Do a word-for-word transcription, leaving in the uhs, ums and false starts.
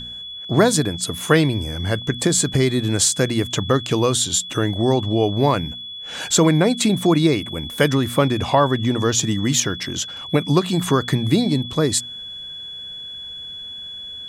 Residents of Framingham had participated in a study of tuberculosis during World War One. So in nineteen forty-eight, when federally funded Harvard University researchers went looking for a convenient place